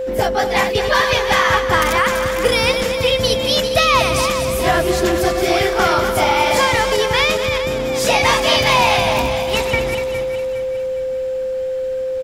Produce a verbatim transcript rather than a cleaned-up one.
Co potrafię, powiem wam. Para, gry, filmiki też. Zrobisz nam co tylko chcesz. Co robimy? Się bawimy.